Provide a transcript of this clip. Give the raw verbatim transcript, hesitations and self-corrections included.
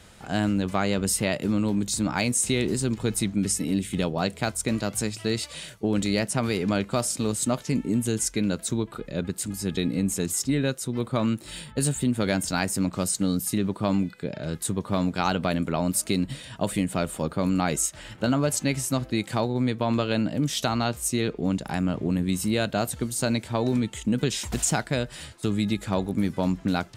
Ähm, war ja bisher immer nur mit diesem einen Stil, ist im Prinzip ein bisschen ähnlich wie der Wildcard-Skin tatsächlich. Und jetzt haben wir eben mal kostenlos noch den Insel-Skin dazu, äh, beziehungsweise den Insel-Stil dazu bekommen. Ist auf jeden Fall ganz nice, wenn man kostenlosen Stil bekommen, äh, zu bekommen, gerade bei einem blauen Skin. Auf jeden Fall vollkommen nice. Dann haben wir als nächstes noch die Kaugummi-Bomberin im Standard-Stil und einmal ohne Visier. Dazu gibt es eine Kaugummi-Knüppel-Spitzhacke sowie die Kaugummi-Bombenlack